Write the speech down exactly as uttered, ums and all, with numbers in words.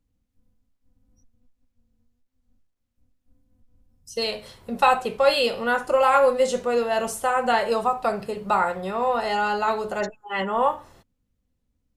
Sì, infatti poi un altro lago invece poi dove ero stata e ho fatto anche il bagno, era il lago Trasimeno.